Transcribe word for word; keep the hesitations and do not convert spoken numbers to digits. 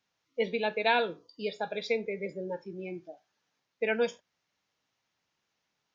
Es bilateral y está presente desde el nacimiento, pero no es